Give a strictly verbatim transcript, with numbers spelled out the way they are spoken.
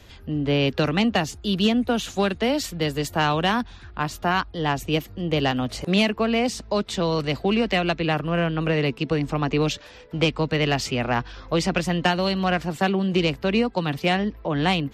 de tormentas y vientos fuertes desde esta hora hasta las diez de la noche. Miércoles ocho de julio, te habla Pilar Nuero en nombre del equipo de informativos de COPE de la Sierra. Hoy se ha presentado en Moralzarzal un directorio comercial online